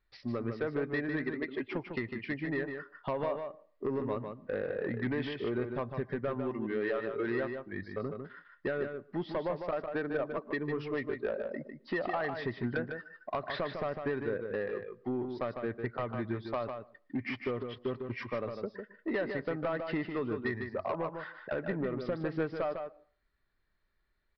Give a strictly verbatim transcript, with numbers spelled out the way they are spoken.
Aslında mesela böyle denize girmek için çok keyifli. Çünkü niye? Hava ılıman, e, güneş öyle tam tepeden vurmuyor. Yani öyle yakmıyor insanı. Yani bu sabah saatlerinde yapmak benim hoşuma gidiyor. Yani ki aynı şekilde akşam saatleri de e, bu saatlere tekabül ediyor. Saat üç dört dört buçuk arası. Gerçekten daha keyifli oluyor denizde. Ama yani bilmiyorum, sen mesela saat